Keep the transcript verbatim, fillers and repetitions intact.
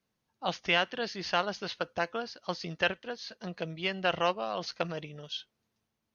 Als teatres i sales d'espectacles, els intèrprets en canvien de roba als camerinos.